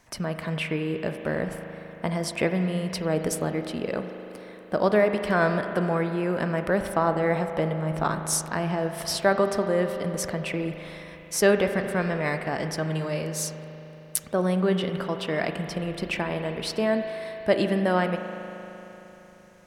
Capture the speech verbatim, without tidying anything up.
to my country of birth and has driven me to write this letter to you. The older I become, the more you and my birth father have been in my thoughts. I have struggled to live in this country so different from America in so many ways. The language and culture I continue to try and understand, but even though I may